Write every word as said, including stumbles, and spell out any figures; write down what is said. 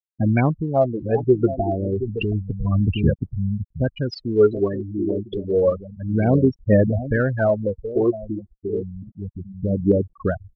And mounting on the edge of the bower, gazed upon the ship. Thetis, who was when he went to war, and round his head a fair helm with four peaks with its blood-red crest.